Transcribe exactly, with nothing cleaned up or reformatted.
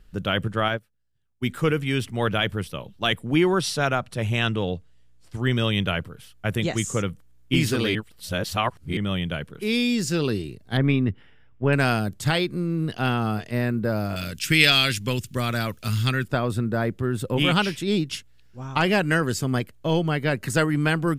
the diaper drive. We could have used more diapers, though. Like, we were set up to handle three million diapers. I think yes. we could have easily, easily set three million diapers. Easily. I mean, when uh, Titan uh, and uh, Triage both brought out one hundred thousand diapers, over each. one hundred each, wow. I got nervous. I'm like, oh, my God, because I remember